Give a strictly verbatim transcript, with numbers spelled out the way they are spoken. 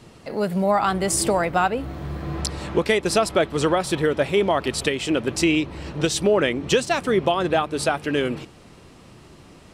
With more on this story, Bobby. Well, Kate, the suspect was arrested here at the Haymarket station of the T this morning, just after he bonded out this afternoon.